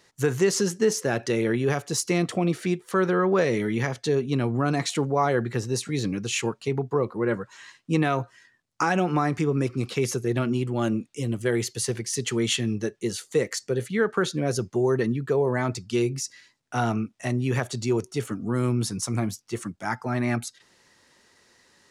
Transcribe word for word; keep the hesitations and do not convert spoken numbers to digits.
the this is this that day, or you have to stand twenty feet further away, or you have to, you know, run extra wire because of this reason, or the short cable broke or whatever. You know, I don't mind people making a case that they don't need one in a very specific situation that is fixed. But if you're a person who has a board and you go around to gigs um, and you have to deal with different rooms and sometimes different backline amps,